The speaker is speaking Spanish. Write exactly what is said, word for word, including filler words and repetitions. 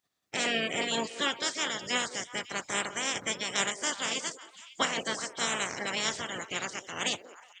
el, el insulto hacia los dioses de tratar de, de llegar a esas raíces, pues entonces toda la, la vida sobre la tierra se acabaría.